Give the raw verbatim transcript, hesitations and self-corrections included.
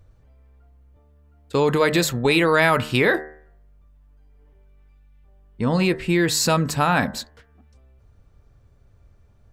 So do I just wait around here? He only appears sometimes.